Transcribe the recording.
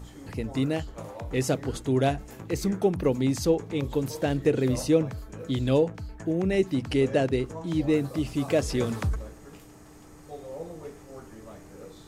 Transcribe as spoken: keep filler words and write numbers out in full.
Argentina, esa postura es un compromiso en constante revisión y no una etiqueta de identificación.